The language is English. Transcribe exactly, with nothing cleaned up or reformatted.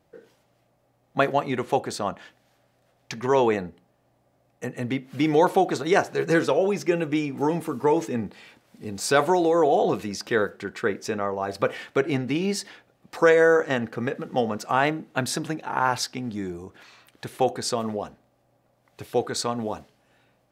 might want you to focus on, to grow in, and, and be, be more focused on. Yes, there, there's always going to be room for growth in, in several or all of these character traits in our lives. But, but in these prayer and commitment moments, I'm, I'm simply asking you to focus on one, to focus on one.